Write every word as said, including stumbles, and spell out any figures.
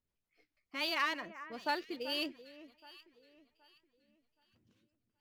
هيا أنس، وصلت لإيه؟